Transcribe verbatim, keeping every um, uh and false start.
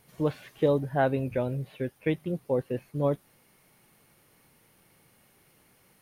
He was killed having drawn his retreating forces north.